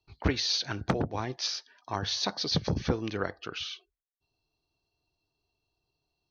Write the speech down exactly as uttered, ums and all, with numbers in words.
Chris and Paul Weitz are successful film directors.